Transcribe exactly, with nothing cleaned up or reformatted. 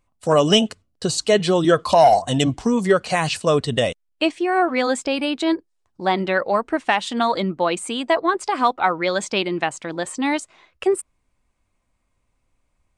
for a link to schedule your call and improve your cash flow today. If you're a real estate agent, lender, or professional in Boise that wants to help our real estate investor listeners, consider